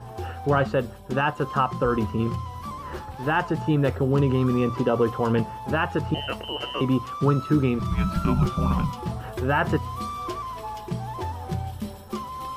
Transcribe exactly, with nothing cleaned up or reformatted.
where I said, that's a top thirty team. That's a team that can win a game in the N C double A tournament. That's a team that can maybe win two games in the N C double A tournament. That's a